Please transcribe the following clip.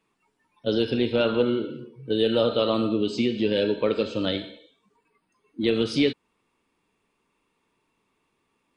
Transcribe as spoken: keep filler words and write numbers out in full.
हज़रत खलीफा अव्वल रज़ी अल्लाह ताला अन्हु की वसीयत जो है वो पढ़कर सुनाई। ये वसीयत